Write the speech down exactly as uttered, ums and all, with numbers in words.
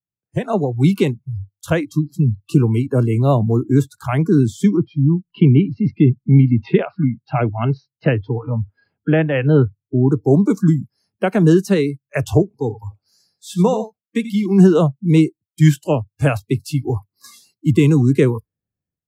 Hen over weekenden, tre tusind kilometer længere mod øst, krænkede syvogtyve kinesiske militærfly Taiwans territorium. Blandt andet otte bombefly, der kan medtage atombomber. Små begivenheder med dystre perspektiver. I denne udgave